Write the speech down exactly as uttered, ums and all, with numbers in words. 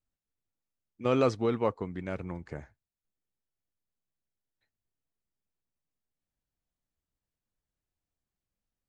No las vuelvo a combinar nunca.